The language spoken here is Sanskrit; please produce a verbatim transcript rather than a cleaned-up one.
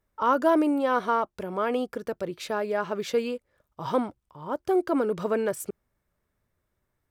आगामिन्याः प्रमाणीकृतपरीक्षायाः विषये अहम् आतङ्कम् अनुभवन् अस्मि।